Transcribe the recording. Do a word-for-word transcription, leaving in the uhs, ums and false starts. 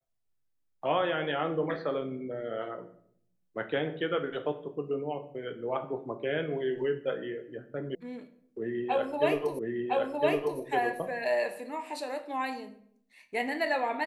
اه يعني عنده مثلا مكان كده بيحط كل نوع في لوحده في مكان، وي- ويبدأ ي- يهتم بيه مم. او ويأكله هوايته او ويأكله هوايته في وكده، ح- صح؟ في في نوع حشرات معين. يعني انا لو عملت